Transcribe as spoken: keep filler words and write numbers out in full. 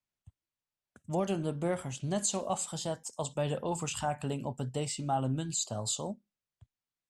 Worden de burgers net zo afgezet als bij de overschakeling op het decimale muntstelsel?